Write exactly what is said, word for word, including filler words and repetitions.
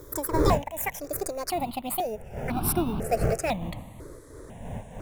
Please have a look at the instructions befitting their children should receive, and what schools they should attend.